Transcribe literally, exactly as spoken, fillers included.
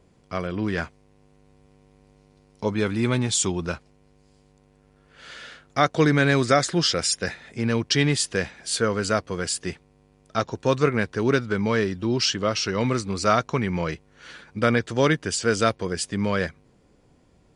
Aleluja. Objavljivanje suda. Ako li me ne uzaslušaste i ne učiniste sve ove zapovesti, ako podvrgnete uredbe moje i duši vašoj omrznu zakoni moji, da ne tvorite sve zapovesti moje,